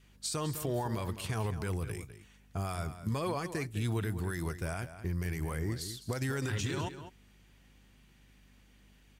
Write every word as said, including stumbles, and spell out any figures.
some form of accountability. Uh, Mo, I think you would agree with that in many ways, whether you're in the gym.